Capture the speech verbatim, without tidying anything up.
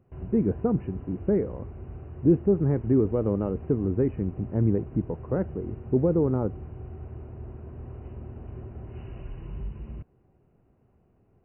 Big assumptions we fail. This doesn't have to do with whether or not a civilization can emulate people correctly, but whether or not it's